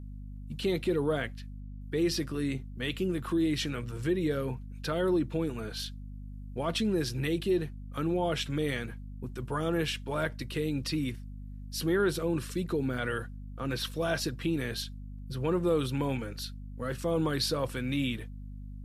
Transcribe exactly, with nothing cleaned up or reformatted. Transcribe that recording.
you can't get erect, basically making the creation of the video entirely pointless. Watching this naked, unwashed man with the brownish, black, decaying teeth smear his own fecal matter on his flaccid penis is one of those moments where I found myself in need